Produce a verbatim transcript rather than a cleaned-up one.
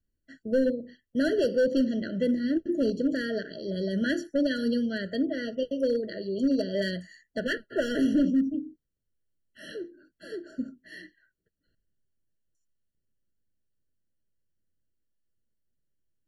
Vâng, nói về gu phim hành động trinh thám thì chúng ta lại lại lại match với nhau, nhưng mà tính ra cái gu đạo diễn như vậy là tập bắt rồi.